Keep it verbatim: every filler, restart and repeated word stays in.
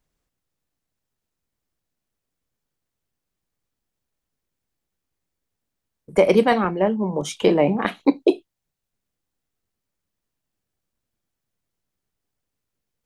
تقريبا عامله لهم مشكله يعني.